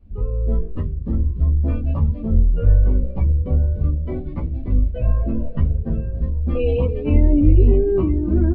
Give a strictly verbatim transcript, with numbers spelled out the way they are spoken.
If you knew